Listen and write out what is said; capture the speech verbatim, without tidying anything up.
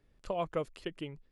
Talk of kicking